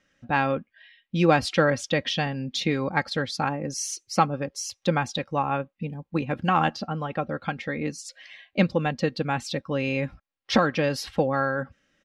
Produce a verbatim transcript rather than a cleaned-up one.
about U S jurisdiction to exercise some of its domestic law. You know, we have not, unlike other countries, implemented domestically charges for